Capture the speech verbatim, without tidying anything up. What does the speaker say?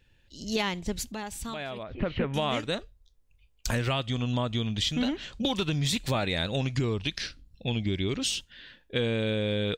Yani tabii bayağı soundtrack bayağı var. Tabii tabii vardı. Yani radyonun madyonun dışında. Hı hı. Burada da müzik var yani. Onu gördük. Onu görüyoruz. Ee,